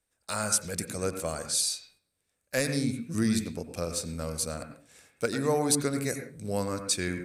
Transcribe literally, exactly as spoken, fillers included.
as medical advice. Any reasonable person knows that. But you're always going to get one or two